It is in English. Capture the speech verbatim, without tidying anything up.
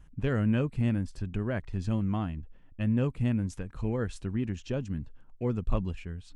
There are no canons to direct his own mind, and no canons that coerce the reader's judgment or the publisher's.